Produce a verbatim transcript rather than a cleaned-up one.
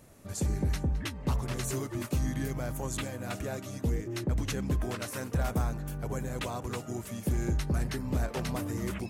Aku ne so be kiri my first man apiagi we. Na buchem de bona central bank. I when I wabble go fife. Minding my own matter boom.